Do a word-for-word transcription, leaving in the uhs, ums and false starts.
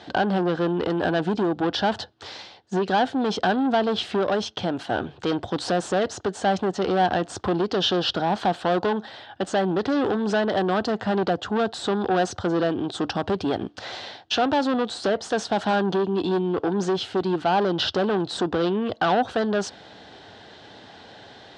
Anhängerin in einer Videobotschaft: Sie greifen mich an, weil ich für euch kämpfe. Den Prozess selbst bezeichnete er als politische Strafverfolgung, als ein Mittel, um seine erneute Kandidatur zum U S-Präsidenten zu torpedieren. Trump also nutzt selbst das Verfahren gegen ihn, um sich für die Wahl in Stellung zu bringen, auch wenn das